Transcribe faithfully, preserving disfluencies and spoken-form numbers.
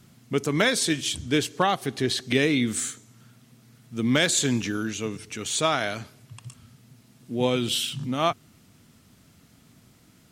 But the message this prophetess gave the messengers of Josiah was not